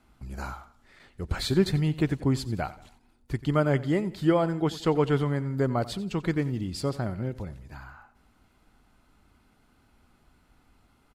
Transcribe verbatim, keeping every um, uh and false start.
입니다. 요파씨를 재미있게 듣고 있습니다. 듣기만 하기엔 기여하는 곳이 적어 죄송했는데 마침 좋게 된 일이 있어 사연을 보냅니다.